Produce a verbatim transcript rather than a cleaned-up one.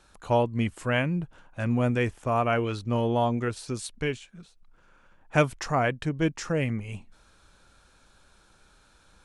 called me friend, and when they thought I was no longer suspicious, have tried to betray me.